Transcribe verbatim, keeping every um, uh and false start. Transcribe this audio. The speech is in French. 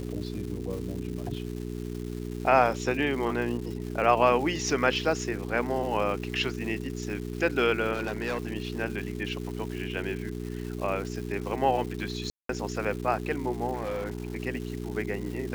pensez globalement du match? Ah, salut mon ami. Alors euh, oui, ce match-là, c'est vraiment euh, quelque chose d'inédit. C'est peut-être le- le- la meilleure demi-finale de Ligue des Champions que j'ai jamais vue. Euh, c'était vraiment rempli de suspense. On savait pas à quel moment euh, de quelle équipe pouvait gagner.